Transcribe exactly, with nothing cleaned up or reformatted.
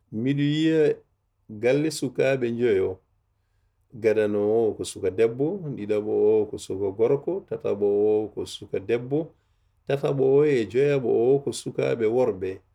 miɗo yiya galle sukaɓe joyo gadano o ko suka debbo, ɗiɗaɓo o ko suka gorko, tataɓo o ko suka debbo, tataɓo o e joyaɓo o ko sukaɓe worɓe.